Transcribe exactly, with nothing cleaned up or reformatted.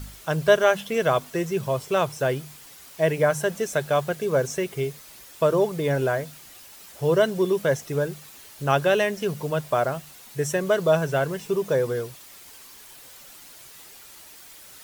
अंतर्राष्ट्रीय राब्ते जी हौसला अफ़्ज़ाई ऐं रियासत जे सक़ाफ़ती वरिसे खे फ़रोग़ ॾियण लाइ होरनबुलु फेस्टीवल नागालैंड जी हुकूमत पारां डिसेम्बर ॿ हज़ार में शुरू कयो वियो।